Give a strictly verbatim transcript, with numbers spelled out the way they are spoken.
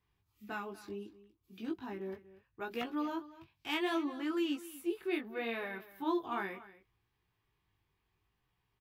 Bouncy, Dewpider, Roggenrola, and a Lily Secret Rare Full Art.